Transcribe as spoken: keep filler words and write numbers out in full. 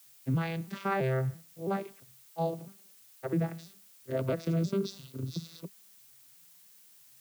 in my entire life. All every day. Yeah, but